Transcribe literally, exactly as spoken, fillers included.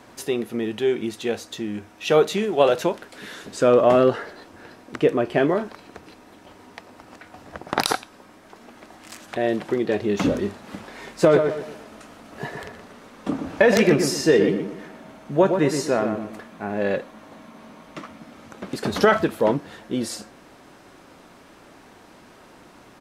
thing for me to do is just to show it to you while I talk. So I'll get my camera and bring it down here to show you. So, as you can see, what this um, uh, is constructed from is